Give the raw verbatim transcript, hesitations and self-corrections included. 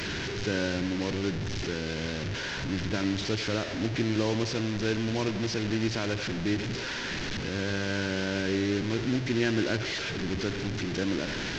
ممرض مش بتاع المستشفى، لا ممكن لو مثلا زي الممرض مثلا بيجي يساعدك في البيت، ممكن يعمل اكل، الروبوتات ممكن تعمل اكل.